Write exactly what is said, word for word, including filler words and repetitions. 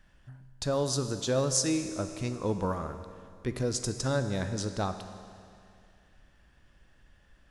Tells of the jealousy of King Oberon, because Titania has adopted